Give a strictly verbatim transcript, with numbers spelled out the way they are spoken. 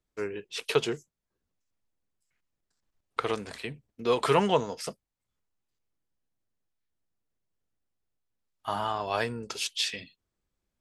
시켜줄 그런 느낌? 너 그런 거는 없어? 아, 와인도 좋지.